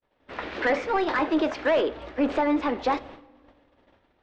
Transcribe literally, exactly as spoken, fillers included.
Personally, I think it's great. Grade sevens have just